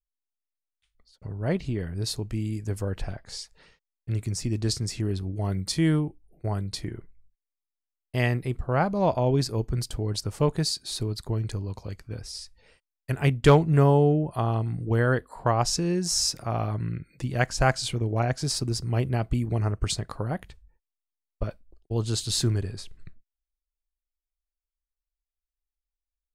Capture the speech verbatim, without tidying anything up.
So right here, this will be the vertex. And you can see the distance here is one, two, one, two. And a parabola always opens towards the focus, so it's going to look like this. And I don't know um, where it crosses um, the x-axis or the y-axis, so this might not be one hundred percent correct, but we'll just assume it is.